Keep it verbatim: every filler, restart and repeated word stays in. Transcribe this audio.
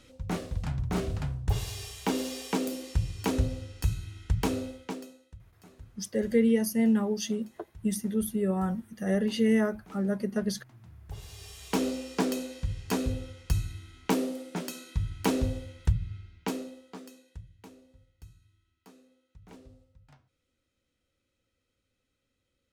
Ustelkeria zen nagusi instituzioan, eta herri xeheak aldaketak eskatu.